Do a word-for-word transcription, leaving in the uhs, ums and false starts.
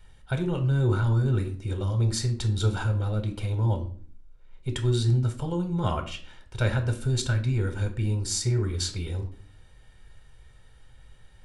I do not know how early the alarming symptoms of her malady came on. It was in the following March that I had the first idea of her being seriously ill.